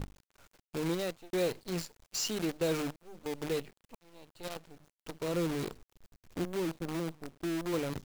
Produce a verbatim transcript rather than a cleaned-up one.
У меня тебя из Сири даже Google, блядь. У меня театр тупорылый. Уволься нахуй, ты уволен.